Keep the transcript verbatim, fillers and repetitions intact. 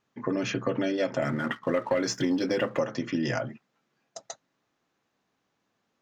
Conosce Cornelia Turner, con la quale stringe dei rapporti filiali.